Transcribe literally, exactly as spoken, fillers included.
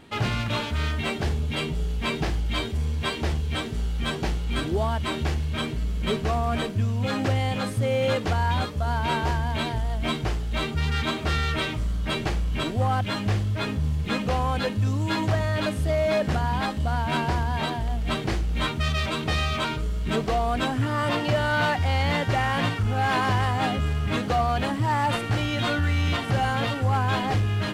What you gonna do when I say bye-bye? What you gonna do when I say bye-bye? You're gonna hang your head and cry. You're gonna ask me the reason why.